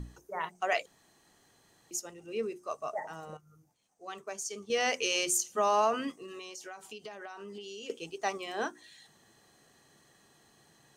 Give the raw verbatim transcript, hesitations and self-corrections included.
Yeah. All right. This one dulu. We've got about yeah. um, one question here is from Miz Rafidah Ramli. Okay, dia tanya,